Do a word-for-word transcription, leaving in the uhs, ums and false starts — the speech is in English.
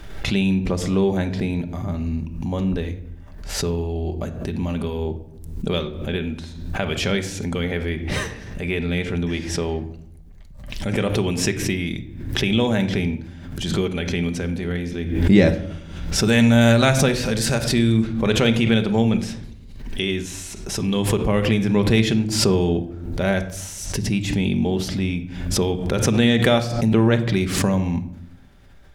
clean plus low hang clean on Monday, so I didn't want to go. Well, I didn't have a choice in going heavy again later in the week, so I get up to one sixty clean low hang clean, which is good, and I clean one seventy very easily. Yeah. So then uh, last night I just have to, what I try and keep in at the moment is some no foot power cleans in rotation, so that's to teach me mostly, so that's something I got indirectly from